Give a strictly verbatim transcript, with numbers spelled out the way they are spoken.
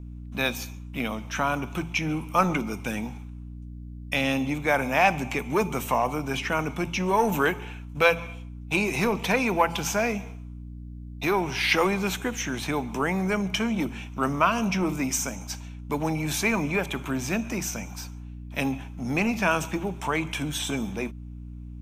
that's, you know, trying to put you under the thing. And you've got an advocate with the Father that's trying to put you over it, but he, he'll tell you what to say. He'll show you the scriptures. He'll bring them to you, remind you of these things. But when you see them, you have to present these things. And many times people pray too soon. They